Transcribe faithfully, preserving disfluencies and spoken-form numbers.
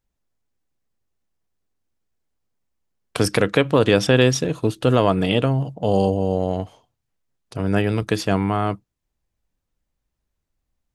Pues creo que podría ser ese, justo el habanero, o también hay uno que se llama